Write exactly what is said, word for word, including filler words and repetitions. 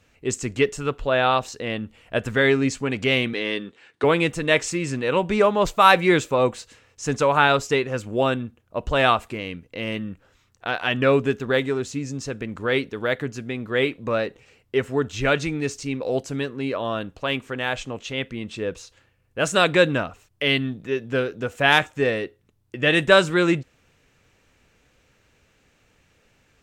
is to get to the playoffs and at the very least win a game. And going into next season, it'll be almost five years, folks, since Ohio State has won a playoff game. And I, I know that the regular seasons have been great. The records have been great. But if we're judging this team ultimately on playing for national championships, that's not good enough. And the the, the fact that that it does really